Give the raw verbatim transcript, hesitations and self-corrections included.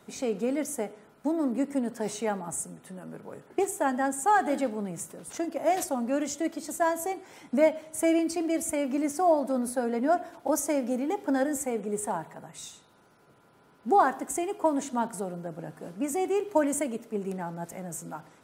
bir şey gelirse bunun yükünü taşıyamazsın bütün ömür boyu. Biz senden sadece bunu istiyoruz. Çünkü en son görüştüğü kişi sensin ve Sevinç'in bir sevgilisi olduğunu söyleniyor. O sevgiliyle Pınar'ın sevgilisi arkadaş. Bu artık seni konuşmak zorunda bırakıyor. Bize değil, polise git, bildiğini anlat en azından.